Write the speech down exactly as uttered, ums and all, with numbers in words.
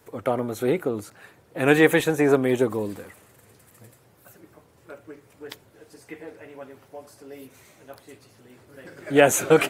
autonomous vehicles, energy efficiency is a major goal there. I think we, we, we'll just give anyone who wants to leave an opportunity to leave. Yes, okay.